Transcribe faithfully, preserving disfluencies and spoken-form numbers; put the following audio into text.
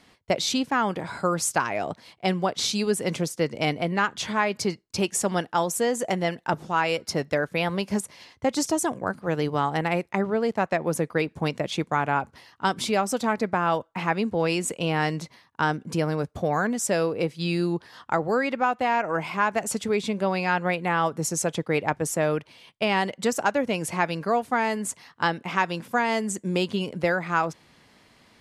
that she found her style and what she was interested in, and not try to take someone else's and then apply it to their family, because that just doesn't work really well. And I, I really thought that was a great point that she brought up. Um, she also talked about having boys and um, dealing with porn. So if you are worried about that or have that situation going on right now, this is such a great episode. And just other things, having girlfriends, um, having friends, making their house